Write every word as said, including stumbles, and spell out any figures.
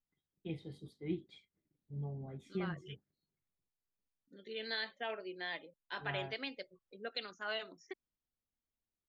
Eso es susodicho. No hay ciencia. Vale, no tiene nada extraordinario. Nada. Aparentemente, pues, es lo que no sabemos.